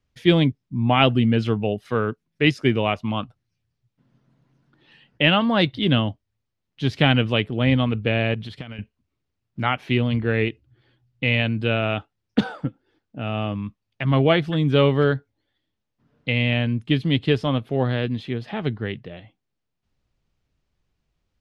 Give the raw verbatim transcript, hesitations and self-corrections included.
feeling mildly miserable for basically the last month. And I'm like, you know, just kind of like laying on the bed, just kind of not feeling great. And, uh, um, and my wife leans over and gives me a kiss on the forehead, and she goes, "Have a great day."